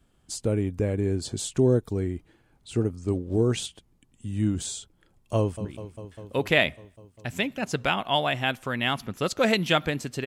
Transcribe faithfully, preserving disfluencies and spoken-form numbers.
studied that is historically sort of the worst use of... Okay, I think that's about all I had for announcements. Let's go ahead and jump into today's